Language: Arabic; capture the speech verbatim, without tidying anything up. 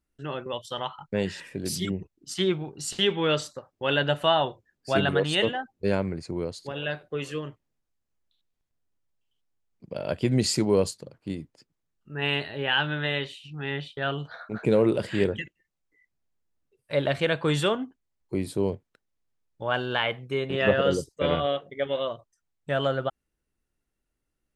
ذوقك بقى بصراحة. ماشي سيبو فلبين. سيبو سيبو يا اسطى، ولا دافاو، ولا سيبه يا اسطى. مانييلا، ايه يا عم اللي سيبه يا اسطى؟ ولا كويزون؟ اكيد مش سيبه يا اسطى اكيد. ما يا عم ماشي ماشي يلا. ممكن اقول الاخيره. كده الأخيرة كويزون. كويسون. ولع الدنيا يبقى يا غلط كمان. اسطى، إجابة غلط. يلا اللي